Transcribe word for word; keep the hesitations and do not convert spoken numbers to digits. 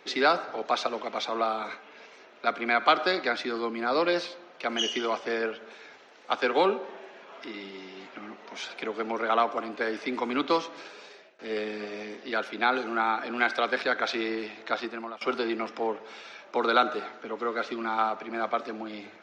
O pasa lo que ha pasado la, la primera parte, que han sido dominadores, que han merecido hacer, hacer gol y bueno, pues creo que hemos regalado cuarenta y cinco minutos eh, y al final en una, en una estrategia casi, casi tenemos la suerte de irnos por, por delante, pero creo que ha sido una primera parte muy,